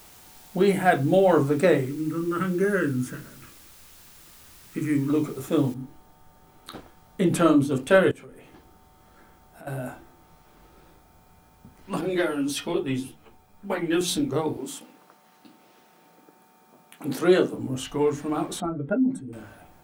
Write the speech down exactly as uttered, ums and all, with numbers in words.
We had more of the game than the Hungarians had, if you look at the film, in terms of territory. Uh, the Hungarians scored these magnificent goals, and three of them were scored from outside the penalty area.